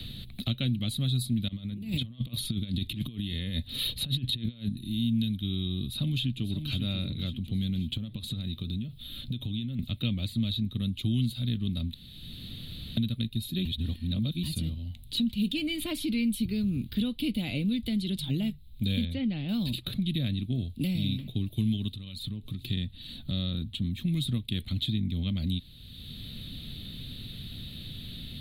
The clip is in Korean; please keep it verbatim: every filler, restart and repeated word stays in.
아까 이제 말씀하셨습니다만은 네. 전화박스가 이제 길거리에 사실 제가 있는 그 사무실 쪽으로 사무실 가다가 또 보면은 전화박스가 있거든요. 근데 거기는 아까 말씀하신 그런 좋은 사례로 남 안에다가 이렇게 쓰레기 이렇게 남아게 있어요. 맞아요. 지금 대개는 사실은 지금 그렇게 다 애물단지로 전락. 네. 했잖아요. 특히 큰 길이 아니고 네. 이 골, 골목으로 들어갈수록 그렇게 어, 좀 흉물스럽게 방치되는 경우가 많이